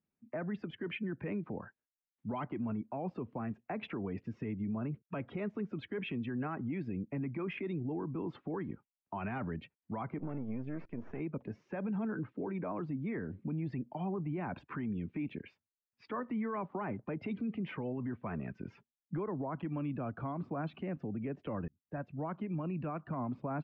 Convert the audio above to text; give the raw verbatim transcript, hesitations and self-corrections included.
every subscription you're paying for. Rocket Money also finds extra ways to save you money by canceling subscriptions you're not using and negotiating lower bills for you. On average, Rocket Money users can save up to seven hundred forty dollars a year when using all of the app's premium features. Start the year off right by taking control of your finances. Go to rocketmoney.com slash cancel to get started. That's rocketmoney.com slash